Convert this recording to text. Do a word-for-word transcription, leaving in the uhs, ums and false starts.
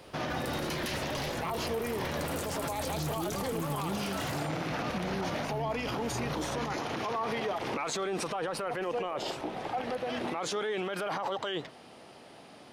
عاشورين سبعة عشر ألفين واثني عشر صواريخ روسية الصنع طلابية معرشورين تسعة عشر ألفين واثني عشر المدني معرشورين مجزرة حقيقي